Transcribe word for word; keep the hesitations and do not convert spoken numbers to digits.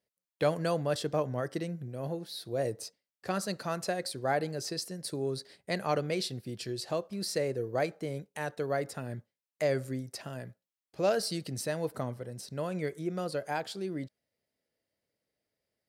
Don't know much about marketing? No sweat. Constant Contact's writing assistant tools and automation features help you say the right thing at the right time every time. Plus, you can send with confidence, knowing your emails are actually reaching